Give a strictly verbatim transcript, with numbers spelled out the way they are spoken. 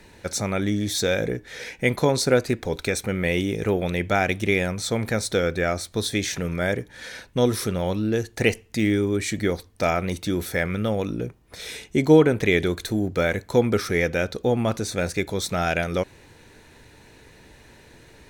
Analyser, en konservativ podcast med mig, Ronny Berggren, som kan stödjas på swishnummer noll sju noll trettio tjugoåtta nittiofem noll. Igår den tredje oktober kom beskedet om att den svenska konstnären